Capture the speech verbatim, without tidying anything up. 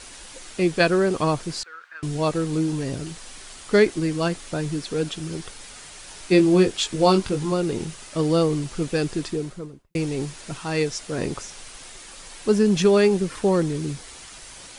a veteran officer and Waterloo man, greatly liked by his regiment, in which want of money alone prevented him from attaining the highest ranks, was enjoying the forenoon